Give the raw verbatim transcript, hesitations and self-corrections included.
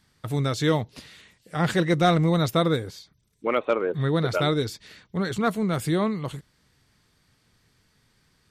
La fundación. Ángel, ¿qué tal? Muy buenas tardes. Buenas tardes. Muy buenas tardes. Bueno, es una fundación